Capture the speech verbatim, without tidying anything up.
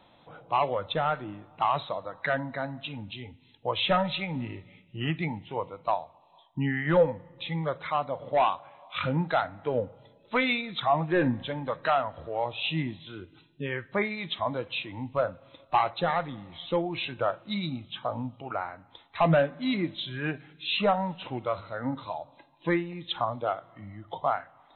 把我家里打扫得干干净净，我相信你一定做得到。女佣听了他的话很感动，非常认真的干活细致，也非常的勤奋，把家里收拾得一尘不染。他们一直相处得很好，非常的愉快。